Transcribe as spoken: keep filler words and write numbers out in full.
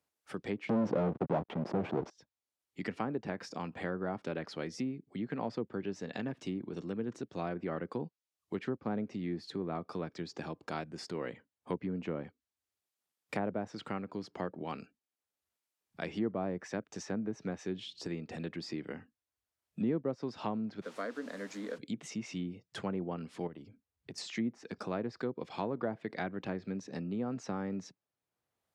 For patrons of the Blockchain Socialists. You can find the text on paragraph dot x y z, where you can also purchase an N F T with a limited supply of the article, which we're planning to use to allow collectors to help guide the story. Hope you enjoy. Calabasas Chronicles Part one. I hereby accept to send this message to the intended receiver. Neo Brussels hummed with the vibrant energy of E T H C C twenty-one forty. Its streets a kaleidoscope of holographic advertisements and neon signs